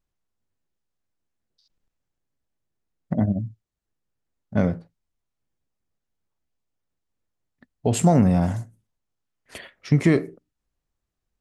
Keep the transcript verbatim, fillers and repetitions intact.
Hı hı. Evet. Osmanlı ya. Çünkü